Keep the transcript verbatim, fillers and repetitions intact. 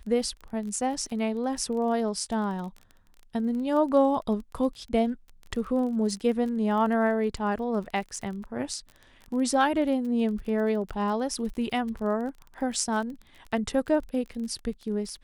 this princess in a less royal style, and the Nyogo of Kokiden, to whom was given the honorary title of ex-empress, resided in the imperial palace with the emperor, her son, and took up a conspicuous